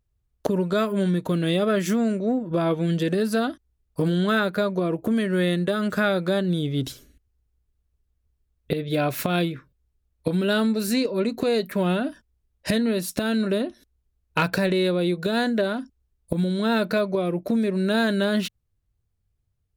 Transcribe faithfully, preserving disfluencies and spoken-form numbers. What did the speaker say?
kuruga omu mikono y'abajungu ba Bungyereza omu mwaka gwa rukumi rwenda nkaaga n'ibiri. Ebyafaayo. Omulambuzi orikwetwa Henry Stanley akareeba Uganda omu mwaka gwa rukumi runana